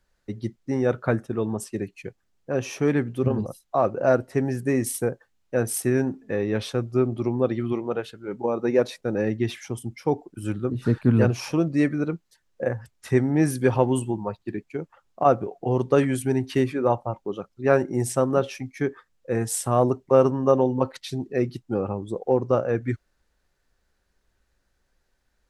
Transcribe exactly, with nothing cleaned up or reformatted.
E, gittiğin yer kaliteli olması gerekiyor. Yani şöyle bir durum var. Evet. Abi eğer temiz değilse yani senin e, yaşadığın durumlar gibi durumlar yaşayabilir. Bu arada gerçekten e, geçmiş olsun, çok üzüldüm. Yani Teşekkürler. şunu diyebilirim. E, temiz bir havuz bulmak gerekiyor. Abi orada yüzmenin keyfi daha farklı olacaktır. Yani insanlar çünkü e, sağlıklarından olmak için e, gitmiyorlar havuza. Orada e, bir